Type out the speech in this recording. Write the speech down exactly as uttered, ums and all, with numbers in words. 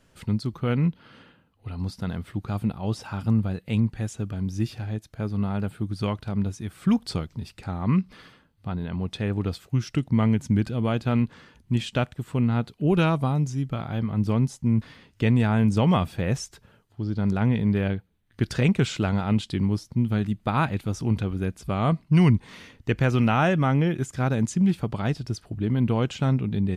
öffnen zu können oder mussten an einem Flughafen ausharren, weil Engpässe beim Sicherheitspersonal dafür gesorgt haben, dass ihr Flugzeug nicht kam, waren in einem Hotel, wo das Frühstück mangels Mitarbeitern nicht stattgefunden hat, oder waren sie bei einem ansonsten genialen Sommerfest, wo sie dann lange in der Getränkeschlange anstehen mussten, weil die Bar etwas unterbesetzt war. Nun, der Personalmangel ist gerade ein ziemlich verbreitetes Problem in Deutschland und in der